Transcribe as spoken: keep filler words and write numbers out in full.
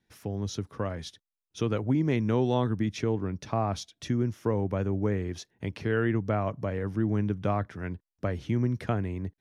fullness of Christ, so that we may no longer be children tossed to and fro by the waves and carried about by every wind of doctrine, by human cunning